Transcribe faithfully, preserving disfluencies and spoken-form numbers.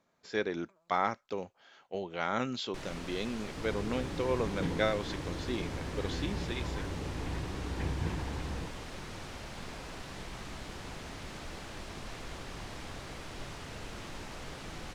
ser el pato o ganso también, pero no en todos los mercados se consiguen. Pero sí, sí, sí.